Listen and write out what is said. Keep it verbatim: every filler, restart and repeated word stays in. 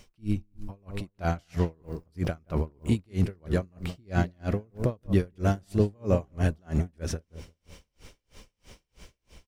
kialakításról, az iránta való igényről, vagy annak hiányáról Pap György Lászlóval, a Medlány ügyvezető